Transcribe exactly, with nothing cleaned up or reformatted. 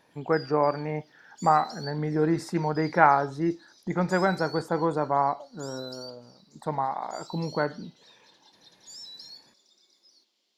cinque giorni, ma nel migliorissimo dei casi. Di conseguenza questa cosa va, eh, insomma, comunque